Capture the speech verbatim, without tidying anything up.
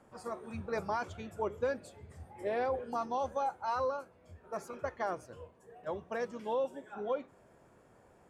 Uma assinatura emblemática e importante é uma nova ala da Santa Casa. É um prédio novo com oito